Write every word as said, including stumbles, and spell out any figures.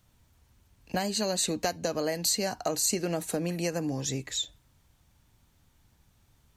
Naix a la ciutat de València al si d'una família de músics.